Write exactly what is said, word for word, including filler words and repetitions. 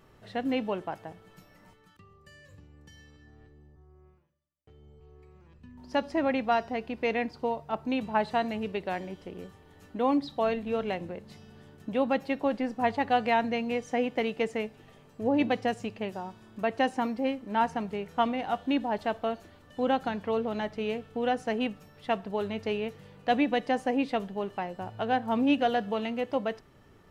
अक्षर नहीं बोल पाता है। सबसे बड़ी बात है कि पेरेंट्स को अपनी भाषा नहीं बिगाड़नी चाहिए। Don't spoil your language. जो बच्चे को जिस भाषा का ज्ञान देंगे सही तरीके से वही बच्चा सीखेगा। बच्चा समझे ना समझे, हमें अपनी भाषा पर पूरा कंट्रोल होना चाहिए, पूरा सही शब्द बोलने चाहिए, तभी बच्चा सही शब्द बोल पाएगा। अगर हम ही गलत बोलेंगे तो बच्चा